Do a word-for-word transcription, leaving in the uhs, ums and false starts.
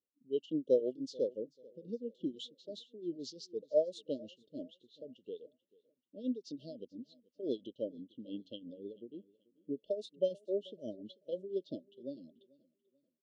rich in gold and silver, had hitherto successfully resisted all Spanish attempts to subjugate it, and its inhabitants, fully determined to maintain their liberty, repulsed by force of arms every attempt to land.